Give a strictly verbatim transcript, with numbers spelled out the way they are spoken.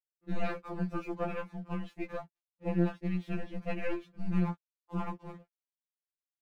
Milan comenzó su carrera futbolística en las divisiones inferiores de Colo-Colo.